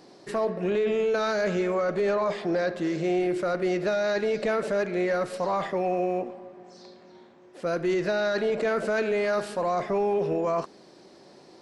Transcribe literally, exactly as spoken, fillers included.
بفضل الله وبرحمته فبذلك فليفرحوا فبذلك فليفرحوا هو